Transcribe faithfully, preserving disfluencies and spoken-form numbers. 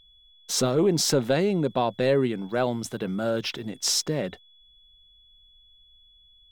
So, in surveying the barbarian realms that emerged in its stead,